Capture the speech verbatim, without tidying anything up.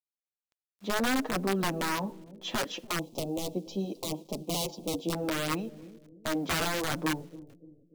Jalan Kebun Limau, Church of the Nativity of the Blessed Virgin Mary, and Jalan Rabu.